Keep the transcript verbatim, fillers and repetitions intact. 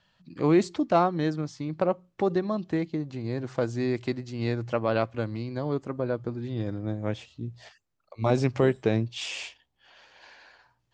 Eu ia estudar mesmo assim para poder manter aquele dinheiro, fazer aquele dinheiro trabalhar para mim, não eu trabalhar pelo dinheiro, né? Eu acho que é o mais importante.